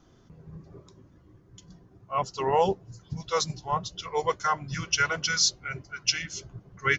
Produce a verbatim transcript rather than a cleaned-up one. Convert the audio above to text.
After all, who doesn't want to overcome new challenges and achieve great